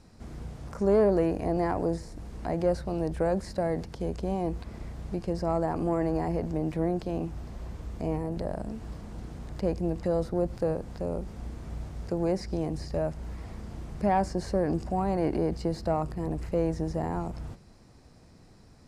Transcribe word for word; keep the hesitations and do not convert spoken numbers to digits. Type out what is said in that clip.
Clearly, and that was, I guess, when the drugs started to kick in, because all that morning I had been drinking and uh, taking the pills with the, the, the whiskey and stuff. Past a certain point, it, it just all kind of phases out.